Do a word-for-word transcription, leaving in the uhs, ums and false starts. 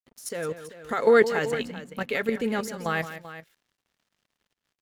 So prioritizing, like everything else in life,